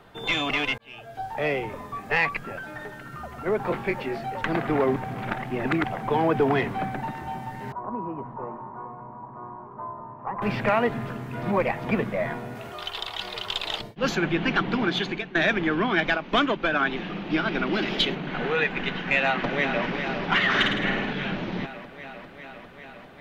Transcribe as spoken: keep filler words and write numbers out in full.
Hey, an actor. Miracle Pictures is gonna do a, yeah, I mean, a Gone with the Wind. Let me hear you say, frankly, Scarlett, boy, that, give it down. Listen, if you think I'm doing this just to get into heaven, you're wrong. I got a bundle bet on you. You're not gonna win it, kid. I will if you get your head out the window.